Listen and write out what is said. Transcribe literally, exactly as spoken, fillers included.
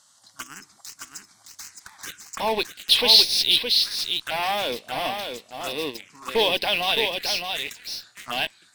Oh, it twists, it twists, it, oh, oh, oh, oh, I don't like it, I don't like it, right.